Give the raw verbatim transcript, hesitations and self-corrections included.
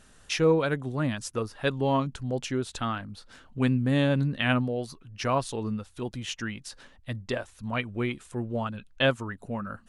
show at a glance those headlong, tumultuous times when men and animals jostled in the filthy streets, and death might wait for one at every corner.